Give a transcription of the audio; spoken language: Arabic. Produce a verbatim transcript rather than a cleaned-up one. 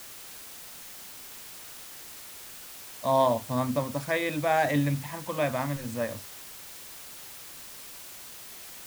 اه، فانت متخيل بقى الامتحان كله هيبقى عامل ازاي اصلا.